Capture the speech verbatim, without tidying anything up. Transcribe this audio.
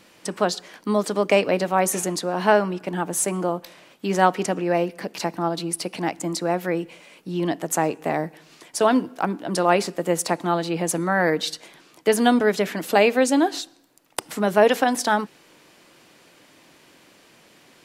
To put multiple gateway devices into a home, you can have a single, use L P W A technologies to connect into every unit that's out there. So I'm, I'm, I'm delighted that this technology has emerged. There's a number of different flavors in it. From a Vodafone standpoint,